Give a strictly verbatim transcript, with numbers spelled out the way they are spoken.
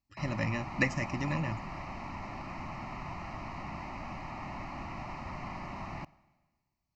Hay là bạn, a, đang xài kem chống nắng nào?